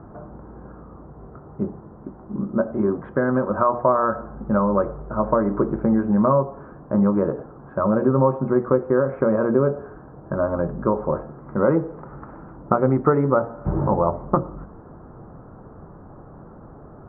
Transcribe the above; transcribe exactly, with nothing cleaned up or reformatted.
You, you experiment with how far, you know, like how far you put your fingers in your mouth, and you'll get it. So I'm going to do the motions really quick here, show you how to do it, and I'm going to go for it. You ready? Not going to be pretty, but oh well.